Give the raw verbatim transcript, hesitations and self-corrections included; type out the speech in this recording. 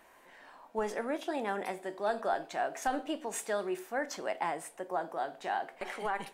was originally known as the Glug Glug Jug. Some people still refer to it as the Glug Glug Jug. I collect